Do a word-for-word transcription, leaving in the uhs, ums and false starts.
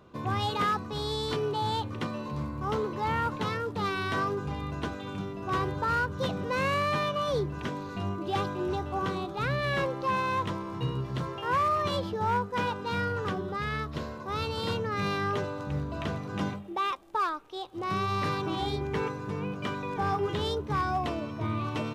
Quay đó pin đi. Homegirl countdown. From pocket money. Just a nickel and a dime tap. Always sure cut down on my when and round. Back pocket money. Folding cold.